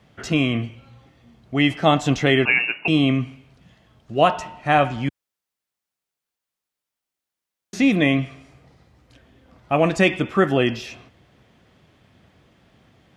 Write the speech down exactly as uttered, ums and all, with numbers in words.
We've concentrated on the theme, what have you? This evening, I want to take the privilege